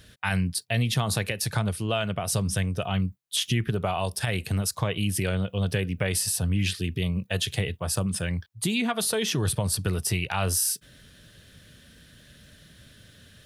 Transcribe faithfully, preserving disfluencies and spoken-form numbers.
And any chance I get to kind of learn about something that I'm stupid about, I'll take. And that's quite easy on, on a daily basis. I'm usually being educated by something. Do you have a social responsibility as...